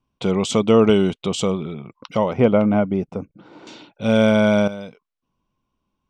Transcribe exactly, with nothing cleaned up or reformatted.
och så dör det ut och så, ja, hela den här biten. Eh,